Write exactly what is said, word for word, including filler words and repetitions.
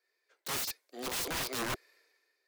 То есть невозможно